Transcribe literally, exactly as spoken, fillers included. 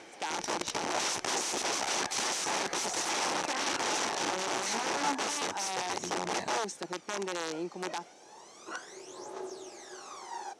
eh, per prendere incomodata.